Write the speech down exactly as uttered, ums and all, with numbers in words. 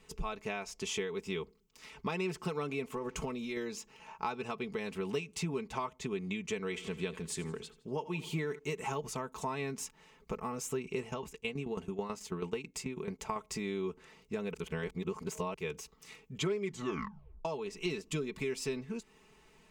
this podcast to share it with you. My name is Clint Runge, and for over twenty years, I've been helping brands relate to and talk to a new generation of young consumers. What we hear, it helps our clients, but honestly, it helps anyone who wants to relate to and talk to young adults and middle kids. Joining me today, always, is Julia Peterson, who's